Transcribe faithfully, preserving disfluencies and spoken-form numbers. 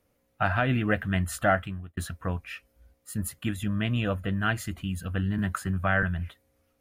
I highly recommend starting with this approach, since it gives you many of the niceties of a Linux environment.